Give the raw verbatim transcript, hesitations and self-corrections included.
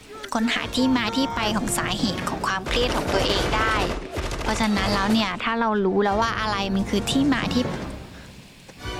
ค้นหาที่มาที่ไปของสาเหตุของความเครียดของตัวเองได้เพราะฉะนั้นแล้วเนี่ยถ้าเรารู้แล้วว่าอะไรมันคือที่มาที่